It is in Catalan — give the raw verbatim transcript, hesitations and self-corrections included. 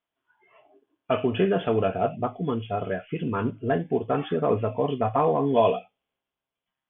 El Consell de Seguretat va començar reafirmant la importància dels acords de pau a Angola.